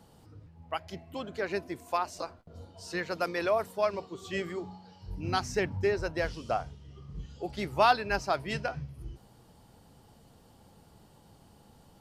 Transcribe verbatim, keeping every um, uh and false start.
para que tudo que a gente faça seja da melhor forma possível, na certeza de ajudar. O que vale nessa vida